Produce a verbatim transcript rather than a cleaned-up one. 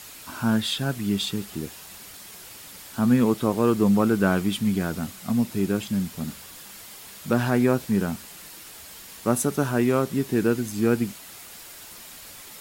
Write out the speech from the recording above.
هر شب یه شکله. همه اتاقا رو دنبال درویش میگردم اما پیداش نمیکنم. به حیاط میرم. وسط حیاط یه تعداد زیادی